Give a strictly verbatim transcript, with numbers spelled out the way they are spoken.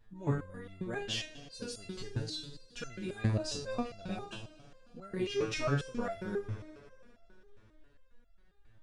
More are you rash, says Lady Tibbetts, turning the eyeglass about and about. Where is your charge, bridegroom?